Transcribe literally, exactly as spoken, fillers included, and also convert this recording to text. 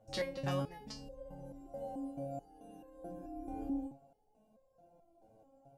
during development.